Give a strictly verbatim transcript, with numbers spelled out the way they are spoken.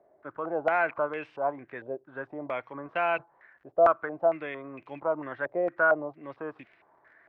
me podrías dar, tal vez alguien que re- recién va a comenzar. Estaba pensando en comprar una raqueta, no, no sé si